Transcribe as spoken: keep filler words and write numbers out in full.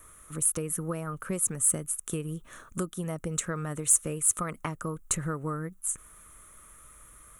Never stays away on Christmas, said Kitty, looking up into her mother's face for an echo to her words.